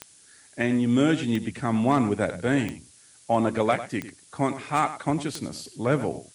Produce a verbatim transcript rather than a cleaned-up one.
and you merge and you become one with that being on a galactic con- heart consciousness level.